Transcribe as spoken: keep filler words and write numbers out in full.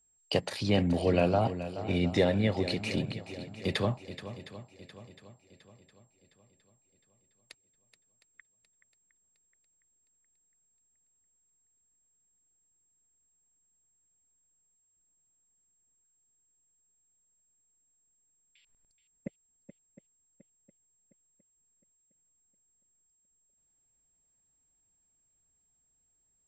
quatrième Brawlhalla et dernier Rocket League. Et toi?